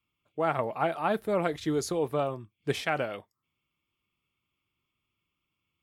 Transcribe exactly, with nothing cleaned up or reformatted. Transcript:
Wow, I, I feel like she was sort of um the shadow.